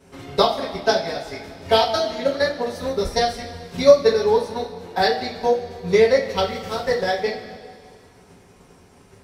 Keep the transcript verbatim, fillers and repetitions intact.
ਦਫ਼ਨ ਕੀਤਾ ਗਿਆ ਸੀ। ਕਾਤਲ ਨੀਲਮ ਨੇ ਪੁਲਿਸ ਨੂੰ ਦੱਸਿਆ ਸੀ ਕਿ ਉਹ ਦਿਲਰੋਜ਼ ਨੂੰ ਐਲਡੀ ਕੋ ਨੇੜੇ ਖਾਲੀ ਥਾਂ ਤੇ ਲੈ ਗਏ